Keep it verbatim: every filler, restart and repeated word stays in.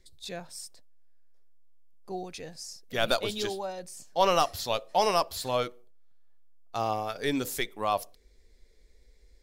just gorgeous. Yeah, in, that was in just your words. On an upslope, on an upslope, uh, in the thick rough.